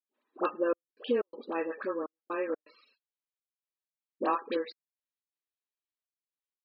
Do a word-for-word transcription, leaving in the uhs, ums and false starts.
of those killed by the coronavirus. Doctors